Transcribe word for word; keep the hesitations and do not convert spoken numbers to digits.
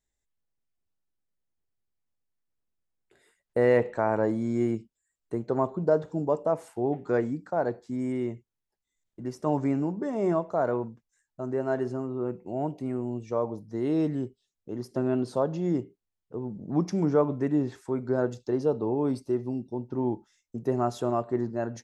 É, cara, e tem que tomar cuidado com o Botafogo aí, cara, que eles estão vindo bem, ó, cara. Eu andei analisando ontem os jogos dele, eles estão ganhando só de. O último jogo deles foi ganhar de três a dois. Teve um contra o Internacional que eles ganharam de